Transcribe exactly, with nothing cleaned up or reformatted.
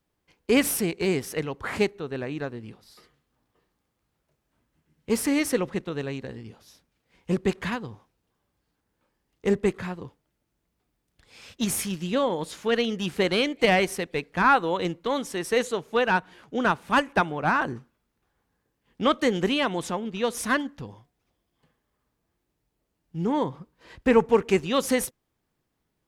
Ese es el objeto de la ira de Dios. Ese es el objeto de la ira de Dios. El pecado. El pecado. Y si Dios fuera indiferente a ese pecado, entonces eso fuera una falta moral. No tendríamos a un Dios santo. No, pero porque Dios es